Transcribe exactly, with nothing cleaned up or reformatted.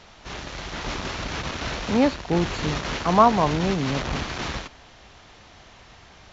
мне скучно а мама мне нету